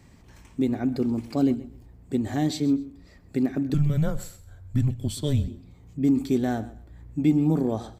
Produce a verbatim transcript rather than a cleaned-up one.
بن عبد المطلب بن هاشم بن عبد المناف بن قصي بن كلاب بن مرة